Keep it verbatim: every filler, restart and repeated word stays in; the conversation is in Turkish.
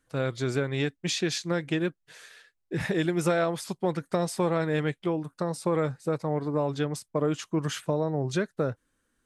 sayacağız. Yani yetmiş yaşına gelip elimiz ayağımız tutmadıktan sonra, hani emekli olduktan sonra zaten orada da alacağımız para üç kuruş falan olacak da